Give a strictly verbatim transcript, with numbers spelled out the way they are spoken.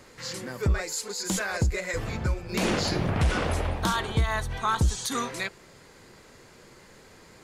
You Never. Feel like switching sides, go ahead, we don't need you. Body ass prostitute.